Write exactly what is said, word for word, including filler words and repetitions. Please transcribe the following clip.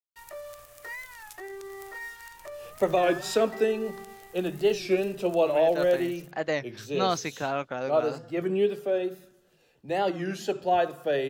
Provide something in addition to what already exists. No, sí, claro, claro, God claro. has given you the faith. Now you supply the faith.